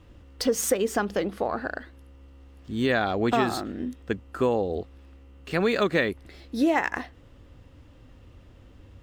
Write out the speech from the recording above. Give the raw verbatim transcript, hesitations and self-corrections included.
to say something for her. Yeah, which um, is the goal. Can we? Okay. Yeah.